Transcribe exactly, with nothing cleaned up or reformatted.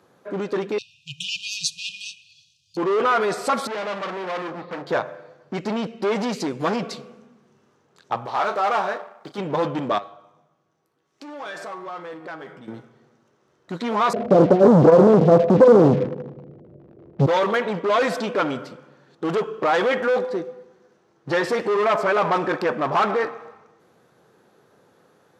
पूरी तरीके कोरोना में सबसे ज्यादा मरने वालों की संख्या इतनी तेजी से वही थी। अब भारत आ रहा है लेकिन बहुत दिन बाद। क्यों ऐसा हुआ अमेरिका में, इटली में? क्योंकि वहां सरकारी गवर्नमेंट हॉस्पिटल नहीं थे, गवर्नमेंट इंप्लॉइज की कमी थी। तो जो प्राइवेट लोग थे जैसे ही कोरोना फैला बंद करके अपना भाग गए।